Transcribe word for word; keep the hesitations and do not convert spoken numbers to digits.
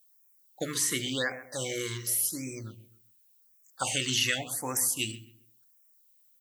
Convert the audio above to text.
como seria é, se a religião fosse